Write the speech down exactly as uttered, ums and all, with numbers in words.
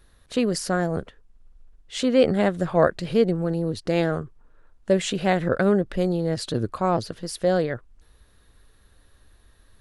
She was silent. She didn't have the heart to hit him when he was down, though she had her own opinion as to the cause of his failure.